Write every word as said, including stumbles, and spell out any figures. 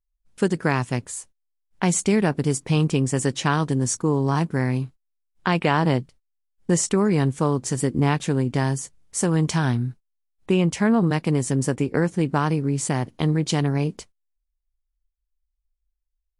For the graphics. I stared up at his paintings as a child in the school library. I got it. The story unfolds as it naturally does, so in time. The internal mechanisms of the earthly body reset and regenerate.